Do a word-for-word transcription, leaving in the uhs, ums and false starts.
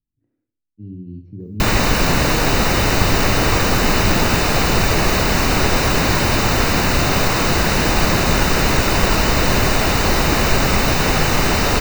Y si dominas